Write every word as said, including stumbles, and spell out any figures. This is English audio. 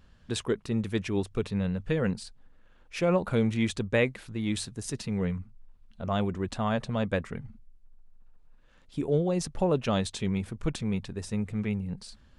descript individuals put in an appearance, Sherlock Holmes used to beg for the use of the sitting room, and I would retire to my bedroom. He always apologized to me for putting me to this inconvenience.